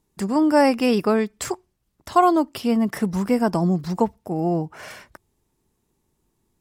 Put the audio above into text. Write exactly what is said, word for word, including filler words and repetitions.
누군가에게 이걸 툭 털어놓기에는 그 무게가 너무 무겁고